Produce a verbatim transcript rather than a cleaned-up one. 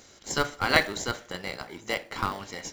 surf I like to surf the net lah if that counts as